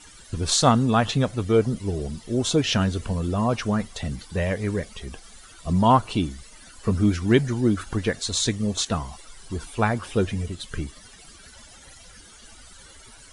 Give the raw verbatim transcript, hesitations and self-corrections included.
for the sun lighting up the verdant lawn also shines upon a large white tent there erected, a marquee from whose ribbed roof projects a signal staff, with flag floating at its peak.